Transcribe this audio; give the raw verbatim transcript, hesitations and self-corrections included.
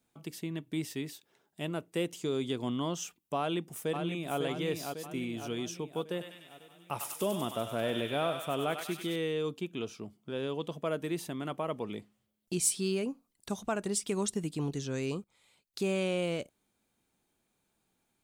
ανάπτυξη είναι επίσης ένα τέτοιο γεγονός πάλι που φέρνει αλλαγές στη ζωή σου, οπότε αυτόματα θα έλεγα θα αλλάξει και ο κύκλος σου. Δηλαδή εγώ το έχω παρατηρήσει σε μένα πάρα πολύ. Ισχύει, το έχω παρατηρήσει και εγώ στη δική μου τη ζωή και